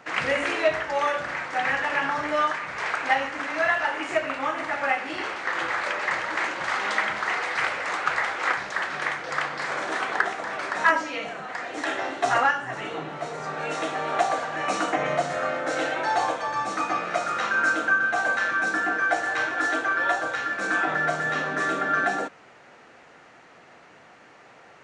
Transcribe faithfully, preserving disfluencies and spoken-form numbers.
Recibe por Fernanda Ramondo la distribuidora Patricia Pimón, está por aquí. Así es. Avanza, Pimón.